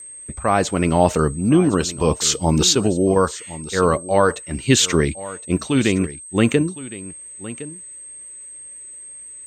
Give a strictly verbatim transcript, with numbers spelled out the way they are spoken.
prize-winning author of numerous books on the Civil War era art and history, including Lincoln,